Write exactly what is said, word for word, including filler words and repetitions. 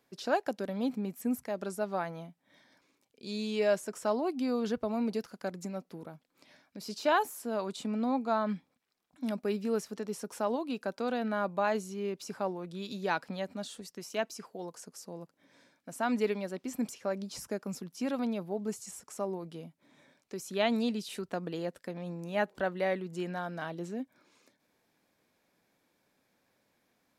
человек, который имеет медицинское образование. И сексология уже, по-моему, идет как ординатура. Но сейчас очень много появилось вот этой сексологии, которая на базе психологии, и я к ней отношусь. То есть я психолог-сексолог. На самом деле у меня записано психологическое консультирование в области сексологии. То есть я не лечу таблетками, не отправляю людей на анализы.